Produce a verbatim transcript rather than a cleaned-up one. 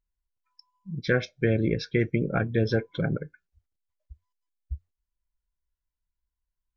just barely escaping a desert climate.